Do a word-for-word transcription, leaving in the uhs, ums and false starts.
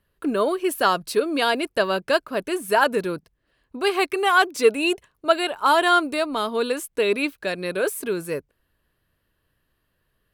اکھ نوٚو حساب چھ میانہ توقع کھۄتہٕ زیادٕ رُت۔ بہٕ ہیٚکہٕ نہٕ اتھ جدید مگر آرام دہ ماحولس تعریف کرنہ رُس روٗزتھ۔